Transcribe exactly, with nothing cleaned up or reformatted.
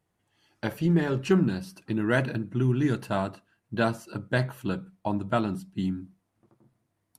A female gymnast in a red and blue leotard does a backflip on the balance beam.